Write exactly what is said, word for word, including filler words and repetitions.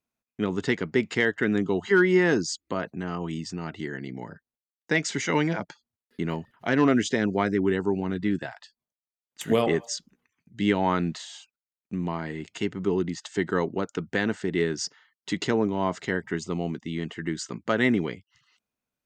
You know, they take a big character and then go, here he is. But no, he's not here anymore. Thanks for showing up. You know, I don't understand why they would ever want to do that. It's, well, it's beyond my capabilities to figure out what the benefit is to killing off characters the moment that you introduce them. But anyway,